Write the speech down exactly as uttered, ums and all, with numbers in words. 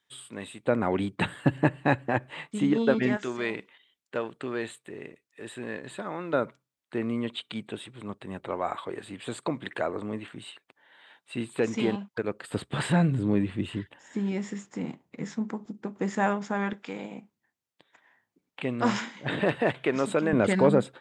necesitan ahorita. Sí, yo Sí, también ya sé. tuve tau tuve, este, ese esa onda de niño chiquito, sí, pues, no tenía trabajo y así, pues, es complicado, es muy difícil. Sí, te entiendo Sí. de lo que estás pasando, es muy difícil. Sí, es, este, es un poquito pesado saber que Que no, que no sí, que salen las que no cosas.